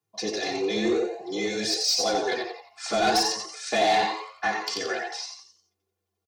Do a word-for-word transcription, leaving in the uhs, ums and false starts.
a new news slogan: First, fair, accurate.